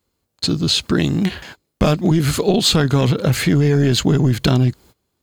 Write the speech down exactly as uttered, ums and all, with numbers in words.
to the spring. But we've also got a few areas where we've done